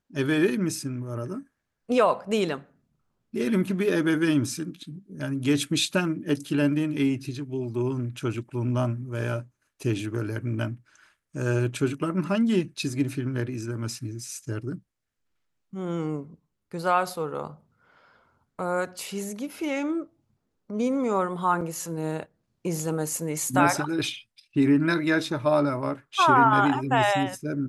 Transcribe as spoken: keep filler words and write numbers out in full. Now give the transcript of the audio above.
Ebeveyn misin bu arada? Yok, değilim. Diyelim ki bir ebeveynsin. Yani geçmişten etkilendiğin, eğitici bulduğun çocukluğundan veya tecrübelerinden e, çocukların hangi çizgi filmleri izlemesini isterdin? Hmm, güzel soru. Ee, çizgi film bilmiyorum hangisini izlemesini isterdim. Mesela Ş- Şirinler gerçi hala var. Ha, Şirinleri izlemesini evet. ister